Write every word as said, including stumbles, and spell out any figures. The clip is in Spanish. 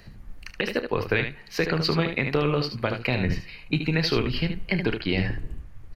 Este postre se consume en todos los Balcanes y tiene su origen en Turquía.